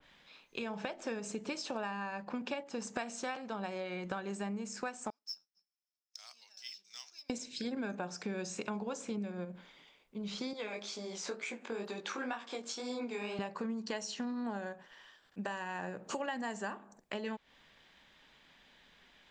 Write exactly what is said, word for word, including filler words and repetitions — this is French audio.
Et en fait, euh, c'était sur la conquête spatiale dans, la- dans les années soixante. Ah, ok, non. Et ce film, parce que c'est en gros, c'est une, une fille euh, qui s'occupe de tout le marketing et la communication euh, bah, pour la NASA. Elle est en